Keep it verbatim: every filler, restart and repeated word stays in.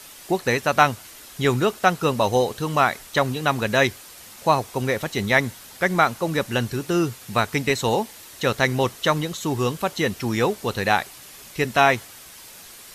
quốc tế gia tăng, nhiều nước tăng cường bảo hộ thương mại trong những năm gần đây. Khoa học công nghệ phát triển nhanh, cách mạng công nghiệp lần thứ tư và kinh tế số trở thành một trong những xu hướng phát triển chủ yếu của thời đại. Thiên tai,